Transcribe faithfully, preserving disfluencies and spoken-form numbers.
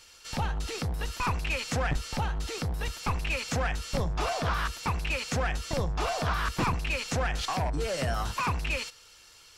Funky fresh, funky fresh, funky fresh, funky fresh, oh yeah, funky.